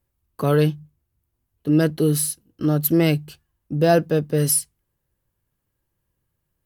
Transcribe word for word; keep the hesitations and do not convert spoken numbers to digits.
curry, tomatoes, nutmeg, bell peppers